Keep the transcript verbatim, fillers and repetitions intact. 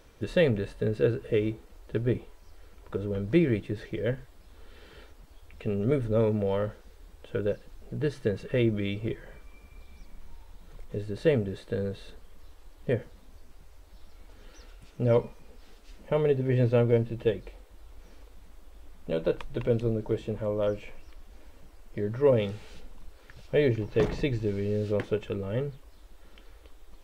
the same distance as A to B, because when B reaches here, it can move no more, so that the distance A B here is the same distance here. Now, how many divisions I'm going to take? Now that depends on the question how large you're drawing. I usually take six divisions on such a line,